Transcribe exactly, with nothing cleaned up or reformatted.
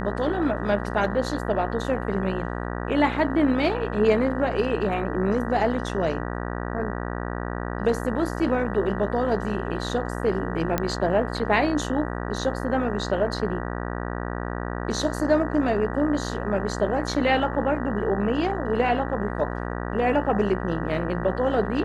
بطالة ما ما بتتعداش ال سبعتاشر في المية. إلى حد ما هي نسبة إيه، يعني النسبة قلت شوية. حلو. بس بصي برضو البطالة دي الشخص اللي ما بيشتغلش، تعالي نشوف الشخص ده ما بيشتغلش ليه. الشخص ده ممكن ما بيكون مش ما بيشتغلش، ليه علاقة برضو بالأمية وليه علاقة بالفقر، ليه علاقة بالاتنين. يعني البطالة دي